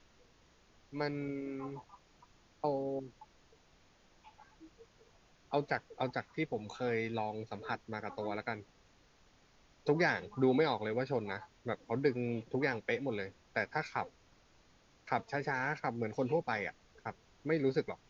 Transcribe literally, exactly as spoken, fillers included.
มันเอาเอาจากเอาจากที่ผมเคยลองสัมผัสมากับตัวแล้วกันทุกอย่างดูไม่ออกเลยว่าชนนะแบบเขาดึงทุกอย่างเป๊ะหมดเลยแต่ถ้าขับขับช้าๆขับเหมือนคนทั่วไปอ่ะขับไม่รู้สึกหรอก